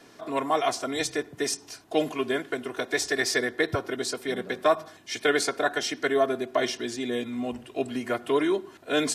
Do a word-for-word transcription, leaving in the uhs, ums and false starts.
Normal, asta nu este test concludent, pentru că testele se repetă, trebuie să fie repetat și trebuie să treacă și perioada de paisprezece zile în mod obligatoriu. În